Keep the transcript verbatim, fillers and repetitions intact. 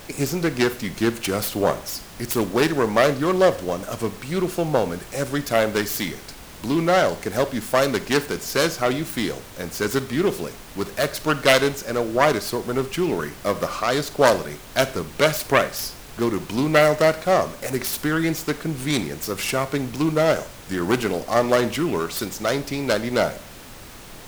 isn't a gift you give just once. It's a way to remind your loved one of a beautiful moment every time they see it. Blue Nile can help you find the gift that says how you feel and says it beautifully, with expert guidance and a wide assortment of jewelry of the highest quality at the best price. Go to Blue Nile dot com and experience the convenience of shopping Blue Nile, the original online jeweler since nineteen ninety-nine.